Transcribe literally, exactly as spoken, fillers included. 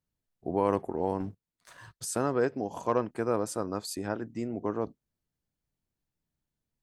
وبقرا قرآن. بس أنا بقيت مؤخرا كده بسأل نفسي، هل الدين مجرد